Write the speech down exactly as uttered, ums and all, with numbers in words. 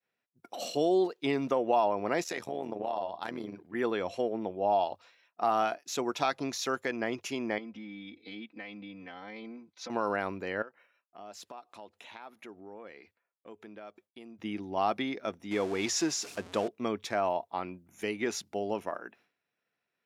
hole in the wall. And when I say hole in the wall, I mean really a hole in the wall. Uh, so we're talking circa nineteen ninety-eight, ninety-nine, somewhere around there. A spot called Cave de Roy opened up in the lobby of the Oasis Adult Motel on Vegas Boulevard.